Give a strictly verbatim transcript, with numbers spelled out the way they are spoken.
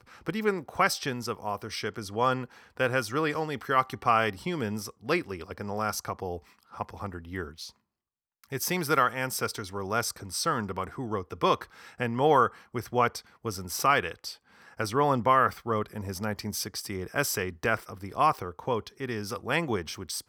But even questions of authorship is one that has really only preoccupied humans lately, like in the last couple, couple hundred years. It seems that our ancestors were less concerned about who wrote the book and more with what was inside it. As Roland Barthes wrote in his nineteen sixty-eight essay, Death of the Author, quote, "It is language which